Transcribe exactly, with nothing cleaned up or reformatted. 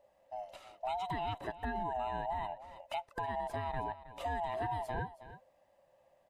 민주당이 국민의원이 딱 하는 사람을 표현을 하면서